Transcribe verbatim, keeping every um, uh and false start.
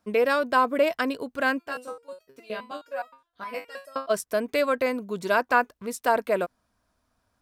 खांडेराव दाभडे आनी उपरांत ताचो पूत त्र्यंबकराव हाणें ताचो अस्तंतेवटेन गुजरातांत विस्तार केलो.